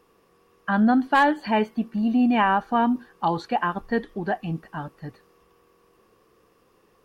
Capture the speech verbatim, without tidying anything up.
Andernfalls heißt die Bilinearform ausgeartet oder entartet.